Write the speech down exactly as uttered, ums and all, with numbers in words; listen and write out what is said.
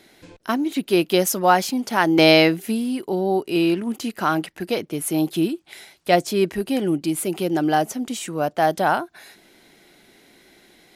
America kes Washington ne V O A lunti khang phuke de senki yachi phuke lunti senke namla chamti shuwa ta da